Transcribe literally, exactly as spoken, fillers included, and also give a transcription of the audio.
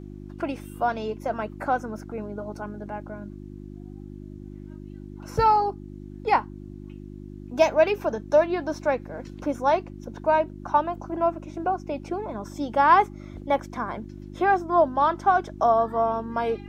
pretty funny, except my cousin was screaming the whole time in the background. So, yeah. Get ready for the third year of the Striker. Please like, subscribe, comment, click the notification bell, stay tuned, and I'll see you guys next time. Here's a little montage of uh, my